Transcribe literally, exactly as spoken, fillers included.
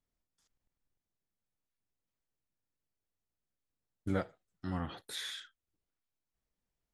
لا، ما رحتش.